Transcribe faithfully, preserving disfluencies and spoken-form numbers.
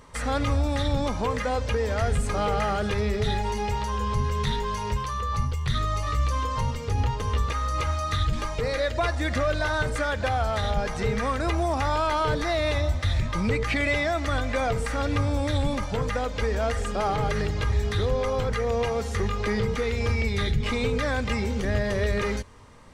सानू होंदा पिया साले तेरे बज ढोला साडा जीवन मुहाले निखड़े मंगा सानू होंदा पिया साले रो रो सुक गई अखियां दी नैर।